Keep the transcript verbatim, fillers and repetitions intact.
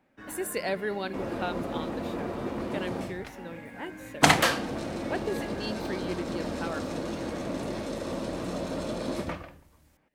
This is to everyone who comes on the show, and I'm curious to know your answer. What does it mean for you to be a powerful leader?